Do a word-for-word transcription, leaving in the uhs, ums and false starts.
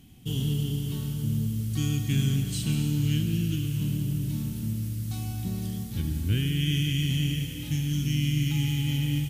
against a window and make believe